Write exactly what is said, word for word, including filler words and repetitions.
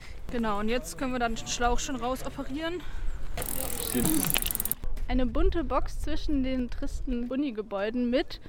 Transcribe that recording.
Genau, und jetzt können wir dann den Schlauch schon raus operieren. Eine bunte Box zwischen den tristen Uni-Gebäuden mit